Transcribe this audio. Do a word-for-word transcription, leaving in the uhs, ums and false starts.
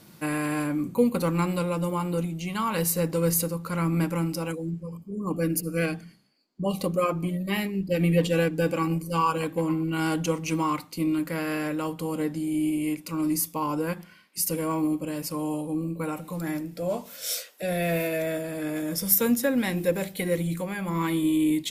Ehm, comunque, tornando alla domanda originale, se dovesse toccare a me pranzare con qualcuno, penso che molto probabilmente mi piacerebbe pranzare con eh, George Martin, che è l'autore di Il Trono di Spade, visto che avevamo preso comunque l'argomento, eh, sostanzialmente per chiedergli come mai